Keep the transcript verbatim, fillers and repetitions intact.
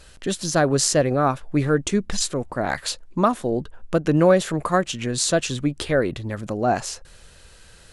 Just as I was setting off, we heard two pistol cracks, muffled, but the noise from cartridges such as we carried nevertheless.